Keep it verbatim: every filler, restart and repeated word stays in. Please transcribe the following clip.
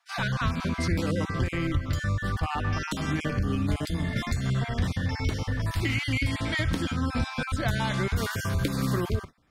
Tell me, Papa, river love. Feed me to the tiger's throat.